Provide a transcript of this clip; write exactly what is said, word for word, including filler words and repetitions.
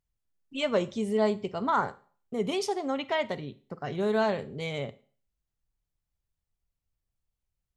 言えば行きづらいっていうか、まあ、ね、電車で乗り換えたりとかいろいろあるんで、